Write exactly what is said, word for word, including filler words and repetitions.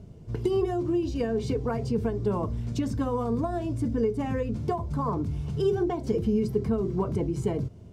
Pinot Grigio shipped right to your front door. Just go online to Pellettieri dot com. Even better if you use the code What Debbie Said.